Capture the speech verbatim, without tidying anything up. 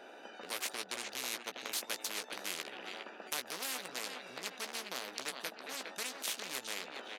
во что другие по простоте времени. А главное, не понимал, для какой причины